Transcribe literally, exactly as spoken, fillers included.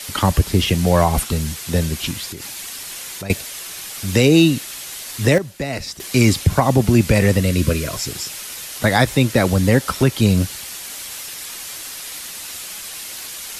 competition more often than the Chiefs do. Like, they, their best is probably better than anybody else's. Like, I think that when they're clicking,